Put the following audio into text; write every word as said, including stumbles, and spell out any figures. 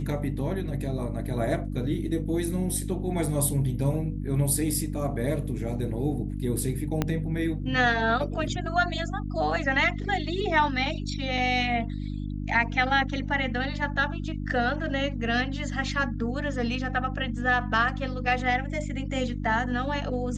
Capitólio naquela, naquela época ali e depois não se tocou mais no assunto. Então, eu não sei se está aberto já de novo, porque eu sei que ficou um tempo meio. Não, continua a mesma coisa, né? Aquilo ali realmente é aquela, aquele paredão ele já estava indicando, né, grandes rachaduras ali, já estava para desabar, aquele lugar já era para ter sido interditado, não é os